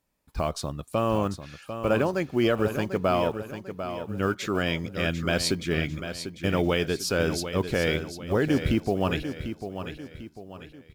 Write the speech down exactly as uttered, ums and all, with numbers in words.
talks on the phone, on the phone. But I don't think we ever think, think about, we ever think about nurturing, nurturing and messaging, and messaging in a way that says, okay, where do people want to hear?